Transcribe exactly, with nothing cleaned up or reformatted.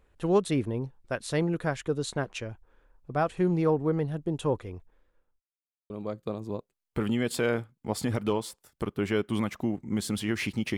Towards evening, that same Lukashka the Snatcher, about whom the old women had been talking. Nebo jak to nazvat? První věc je vlastně hrdost, protože tu značku, myslím si, že všichni Češi